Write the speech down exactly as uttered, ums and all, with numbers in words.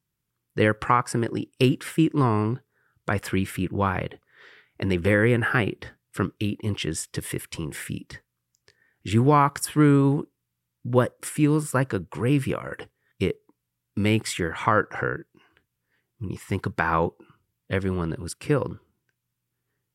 They are approximately eight feet long by three feet wide, and they vary in height from eight inches to fifteen feet. As you walk through what feels like a graveyard, it makes your heart hurt when you think about everyone that was killed.